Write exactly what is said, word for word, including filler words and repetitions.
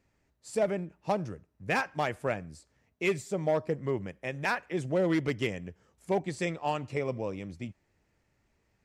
seven hundred. That, my friends, is some market movement. And that is where we begin focusing on Caleb Williams, the